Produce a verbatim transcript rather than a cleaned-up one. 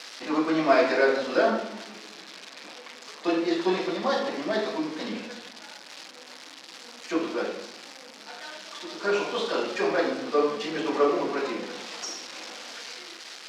Это вы понимаете разницу, да? Кто, если кто не понимает, понимает какую-нибудь конечность. В чем тут разница? Хорошо, кто скажет, в чем разница между врагом и противником?